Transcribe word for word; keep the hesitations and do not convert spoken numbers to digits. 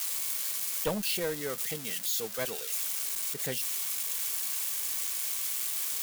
Don't share your opinions so readily, because